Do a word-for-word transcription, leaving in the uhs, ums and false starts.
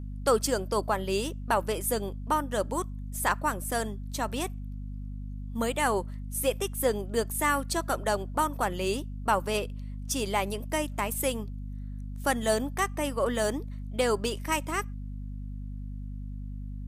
Tổ trưởng Tổ Quản lý Bảo vệ rừng Bon Rờ Bút, xã Quảng Sơn cho biết, mới đầu, diện tích rừng được giao cho cộng đồng Bon quản lý, bảo vệ chỉ là những cây tái sinh. Phần lớn các cây gỗ lớn đều bị khai thác